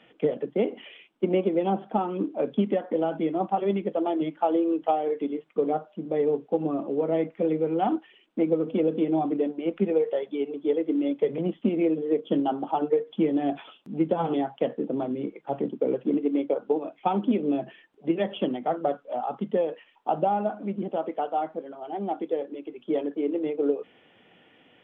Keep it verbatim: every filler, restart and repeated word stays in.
යටතේ. ඉතින් මේකේ වෙනස්කම් කීපයක් වෙලා තියෙනවා. පළවෙනි එක තමයි මේ කලින් ප්‍රයොරිටි ලිස්ට් ගොඩක් තිබ්බා ඒ ඔක්කොම ඕවර්රයිඩ් කරලා ඉවරලා මේගොල්ලෝ කියලා තියෙනවා අපි දැන් මේ පිළිවෙලටයි ගියන්නේ කියලා. ඉතින් මේක මිනිස්ටීරියල් ඩිරෙක්ෂන් නම්බර් හන්ඩ්‍රඩ් කියන විධානයක් ඇත්තේ තමයි මේ කටයුතු කරලා තියෙන්නේ. ඉතින් මේක බොහොම සංකීර්ණ ඩිරෙක්ෂන් එකක්. බට් අපිට අදාළ විදිහට අපි කතා කරනවා නම් අපිට මේකද කියන්න තියෙන්නේ මේගොල්ලෝ